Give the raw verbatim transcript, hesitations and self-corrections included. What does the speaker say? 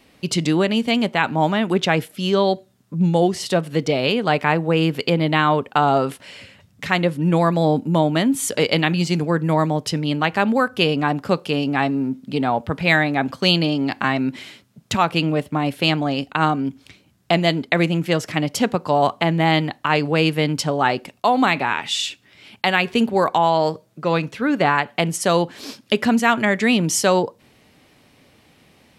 to do anything at that moment, which I feel most of the day. Like I wave in and out of kind of normal moments. And I'm using the word normal to mean like I'm working, I'm cooking, I'm, you know, preparing, I'm cleaning, I'm talking with my family. Um, and then everything feels kind of typical. And then I wave into like, oh my gosh. And I think we're all going through that. And so it comes out in our dreams. So